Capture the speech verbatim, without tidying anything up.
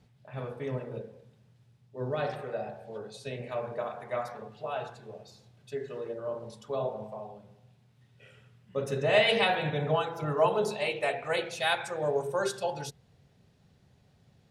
I have a feeling that we're right for that, for seeing how the, go- the gospel applies to us, particularly in Romans twelve and following. But today, having been going through Romans eight, that great chapter where we're first told there's